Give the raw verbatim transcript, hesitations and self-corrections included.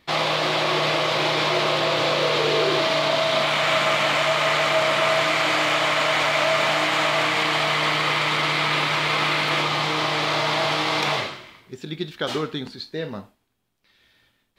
Esse liquidificador tem um sistema